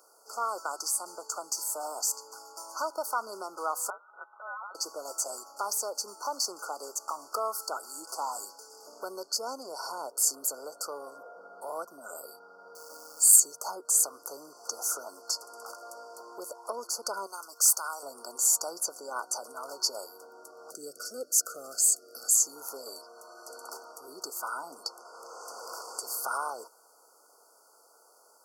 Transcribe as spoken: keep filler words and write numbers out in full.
Apply by December twenty-first. Help a family member or friend with eligibility by searching pension credit on gov dot U K. When the journey ahead seems a little ordinary, seek out something different. With ultra-dynamic styling and state-of-the-art technology, the Eclipse Cross S U V. Redefined. Defy.